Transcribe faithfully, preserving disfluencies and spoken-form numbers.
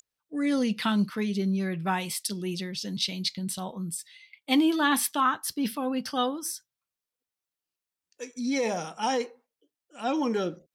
really concrete in your advice to leaders and change consultants. Any last thoughts before we close? Yeah, I I want to